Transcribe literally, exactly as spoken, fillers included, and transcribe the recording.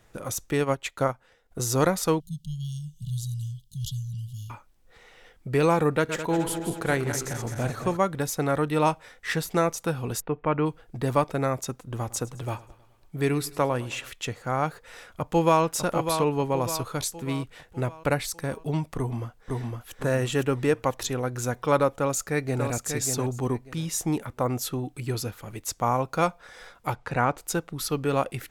a zpěvačka Zora Soukupová rozená Kořánová. Byla rodačkou z ukrajinského Berchova, kde se narodila šestnáctého listopadu devatenáct set dvacet dva. Vyrůstala již v Čechách a po válce absolvovala sochařství na pražské Umprum. V téže době patřila k zakladatelské generaci souboru písní a tanců Josefa Vicpálka a krátce působila i v